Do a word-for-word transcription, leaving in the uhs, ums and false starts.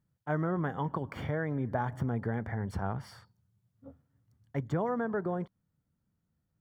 I remember my uncle carrying me back to my grandparents' house. I don't remember going